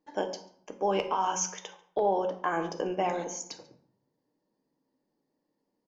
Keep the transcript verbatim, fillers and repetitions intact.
shepherd?" the boy asked, awed and embarrassed.